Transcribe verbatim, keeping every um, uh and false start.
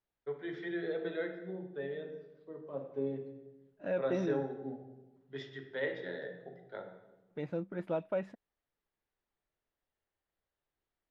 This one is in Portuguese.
Eu prefiro, é melhor que não tenha, se for pra ter, É, pra ser pen- o, o bicho de pet é complicado. pensando por esse lado faz